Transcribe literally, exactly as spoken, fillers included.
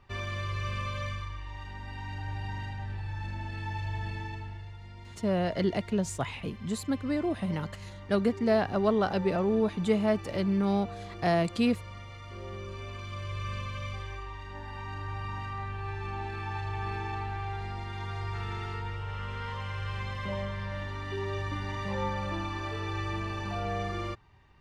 الأكل الصحي، جسمك بيروح هناك. لو قلت له والله أبي أروح جهة أنه آه كيف